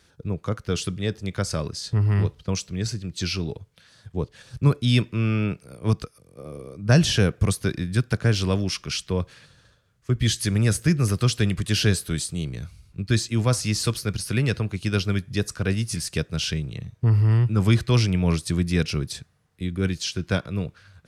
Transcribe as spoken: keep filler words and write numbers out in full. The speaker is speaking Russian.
ну, как-то, чтобы меня это не касалось, uh-huh. вот, потому что мне с этим тяжело. Вот. Ну и м- вот э, дальше просто идет такая же ловушка, что вы пишете, мне стыдно за то, что я не путешествую с ними. Ну, то есть и у вас есть собственное представление о том, какие должны быть детско-родительские отношения, uh-huh. но вы их тоже не можете выдерживать и говорите, что это, ну,